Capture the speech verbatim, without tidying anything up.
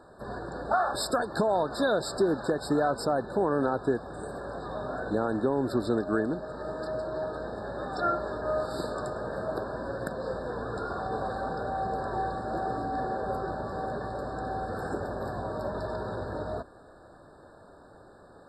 Strike call, just did catch the outside corner. Not that Yan Gomes was in agreement.